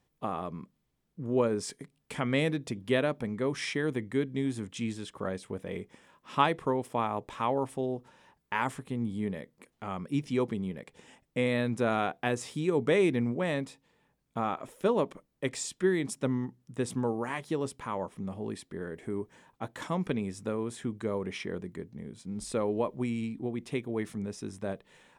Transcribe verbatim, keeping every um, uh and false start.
um, was commanded to get up and go share the good news of Jesus Christ with a high-profile, powerful African eunuch, um, Ethiopian eunuch. And uh, as he obeyed and went, uh, Philip experienced the, this miraculous power from the Holy Spirit who accompanies those who go to share the good news. And so what we what we take away from this is that